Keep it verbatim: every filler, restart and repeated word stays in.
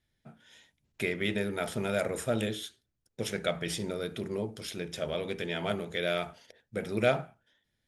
que viene de una zona de arrozales, pues el campesino de turno pues le echaba lo que tenía a mano, que era verdura